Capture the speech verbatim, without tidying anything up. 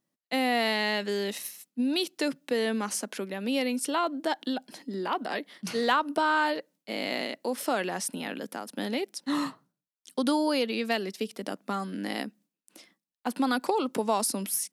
Eh, vi är f- mitt uppe i en massa programmeringsladdar, la- laddar, labbar eh, och föreläsningar och lite allt möjligt. Och då är det ju väldigt viktigt att man, eh, att man har koll på vad som